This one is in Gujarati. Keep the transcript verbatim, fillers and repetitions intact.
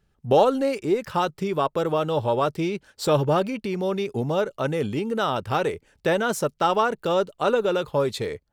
બોલને એક હાથથી વાપરવાનો હોવાથી, સહભાગી ટીમોની ઉંમર અને લિંગના આધારે તેના સત્તાવાર કદ અલગ અલગ હોય છે.